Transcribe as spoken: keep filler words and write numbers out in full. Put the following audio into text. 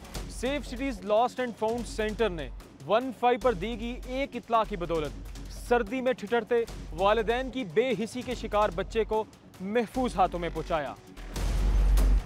Safe cities lost and found centre ने one five पर दी गई एक इत्तला की बदौलत सर्दी में ठिठुरते वालिदैन की बेहिसी के शिकार बच्चे को महफूज हाथों में पहुंचाया।